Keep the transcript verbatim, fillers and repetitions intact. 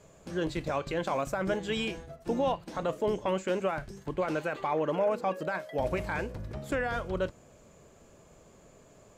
韧气条减少了三分之一。不过它的疯狂旋转，不断的在把我的猫尾草子弹往回弹。虽然我的